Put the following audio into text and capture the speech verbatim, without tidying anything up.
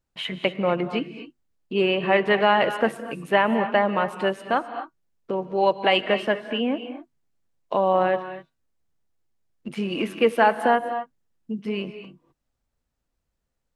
Technology, ये हर जगह इसका एग्जाम होता है मास्टर्स का, तो वो अप्लाई कर सकती हैं। और जी इसके साथ साथ जी